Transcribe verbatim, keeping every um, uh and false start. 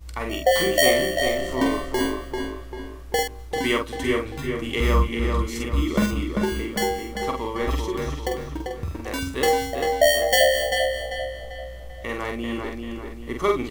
I need two things for, for, for to be able to do the A L U C P U. I need, I need a couple of registers, and that's this, this, this, and I need, I need a program.